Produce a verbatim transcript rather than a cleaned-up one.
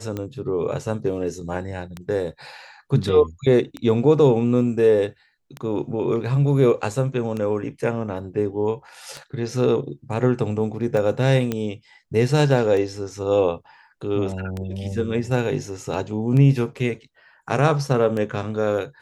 에서는 주로 아산병원에서 많이 하는데 네. 그쪽에 연고도 없는데 그 뭐 한국의 아산병원에 올 입장은 안 되고 그래서 발을 동동 구리다가 다행히 내사자가 있어서 그 사람들이 어, 기정 의사가 있어서 아주 운이 좋게 아랍 사람의 감각